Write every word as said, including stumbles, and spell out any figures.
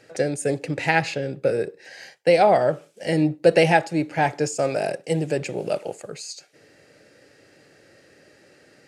and compassion, but they are, and but they have to be practiced on that individual level first.